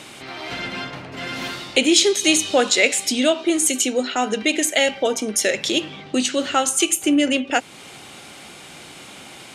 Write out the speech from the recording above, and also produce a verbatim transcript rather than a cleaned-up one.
In addition to these projects, the European city will have the biggest airport in Turkey, which will have sixty million passengers.